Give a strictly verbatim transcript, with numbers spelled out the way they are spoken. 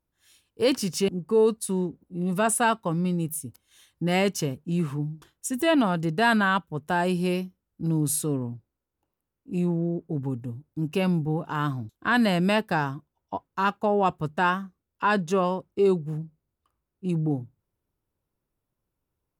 Echiche nke otu Universal Community na-eche ihu site n'ọdịda na-apụta ihe n'usoro iwu obodo nke mbụ ahụ. A na-eme ka akọwapụta ajọ egwu Igbo